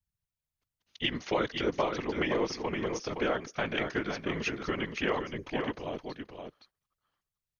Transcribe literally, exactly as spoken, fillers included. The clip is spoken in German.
Ihm folgte Bartholomäus von Münsterberg, ein Enkel des böhmischen Königs Georg von Podiebrad.